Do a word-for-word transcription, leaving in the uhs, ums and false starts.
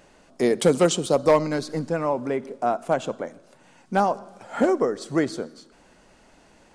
uh, transversus abdominis, internal oblique uh, fascial plane. Now, Herbert's reasons